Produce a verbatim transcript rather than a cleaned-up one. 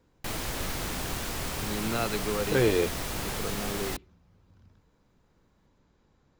Не надо говорить. Эй.